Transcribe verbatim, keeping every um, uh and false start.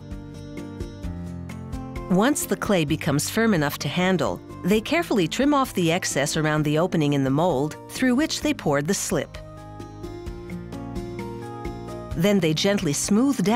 Once the clay becomes firm enough to handle, they carefully trim off the excess around the opening in the mold through which they poured the slip. Then they gently smooth down